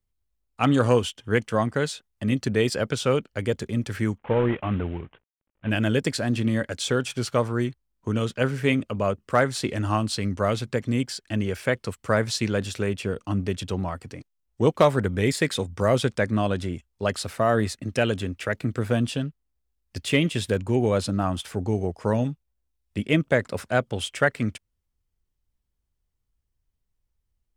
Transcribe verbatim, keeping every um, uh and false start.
I'm your host, Rick Dronkers, and in today's episode, I get to interview Corey Underwood, an analytics engineer at Search Discovery who knows everything about privacy-enhancing browser techniques and the effect of privacy legislation on digital marketing. We'll cover the basics of browser technology, like Safari's intelligent tracking prevention, the changes that Google has announced for Google Chrome, the impact of Apple's tracking